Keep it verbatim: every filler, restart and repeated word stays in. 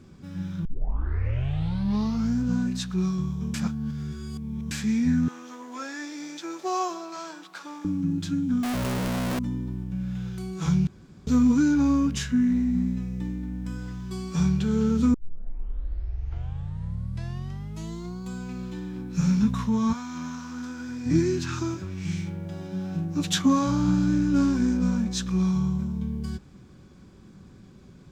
Lights glow, feel the weight of all I've come to know. Under the willow tree, under the and a quiet hush of twilight lights glow.